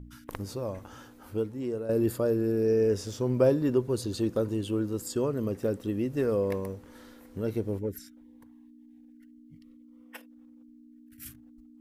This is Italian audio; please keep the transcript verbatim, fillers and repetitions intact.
Non so, per dire, li fai, se sono belli dopo se ricevi tante visualizzazioni, metti altri video, non è che per forza...